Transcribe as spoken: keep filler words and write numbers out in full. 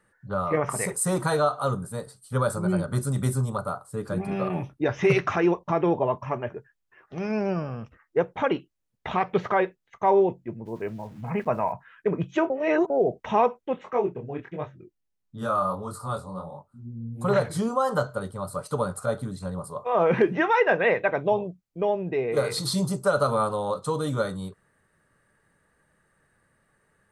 じゃあ、違いますかね。せ正解があるんですね。平林さんの中にはうん。別に別にまた正う解というか。ーん。いや、正解かどうかわかんないですけど。うーん。やっぱり、パーッと使い、使おうっていうことで、まあ、何かな。でも、いちおく円をパーッと使うと思いつきます？いやー、思いつかない、そんなもん。うこれがん。じゅうまん円だったらいけますわ。一晩で使い切る自信ありますわ。うん、じゅうまん円だね。なんか飲ん、飲んいや、で、し、新地行ったら多分あの、ちょうどいい具合に